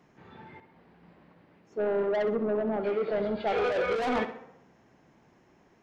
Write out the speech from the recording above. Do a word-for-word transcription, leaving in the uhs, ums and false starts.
So guys in लोगों ने already training चालू कर दिया है।